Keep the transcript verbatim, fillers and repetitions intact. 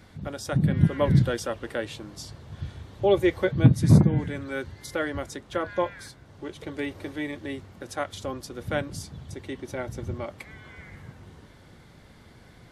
and a second for multi-dose applications. All of the equipment is stored in the Stereomatic jab box, which can be conveniently attached onto the fence to keep it out of the muck.